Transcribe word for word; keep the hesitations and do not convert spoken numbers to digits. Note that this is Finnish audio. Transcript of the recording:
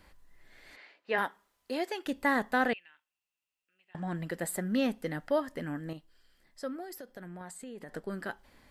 Ja, ja jotenkin tämä tarina, mitä mä oon niin tässä miettinyt ja pohtinut, niin se on muistuttanut mua siitä, että kuinka